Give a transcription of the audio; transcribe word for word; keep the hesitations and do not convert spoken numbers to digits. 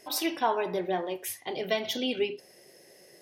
recover the relics and eventually reap